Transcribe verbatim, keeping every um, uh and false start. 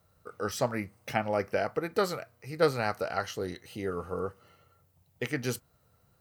or somebody kind of like that. But it doesn't. He doesn't have to actually hear her. It could just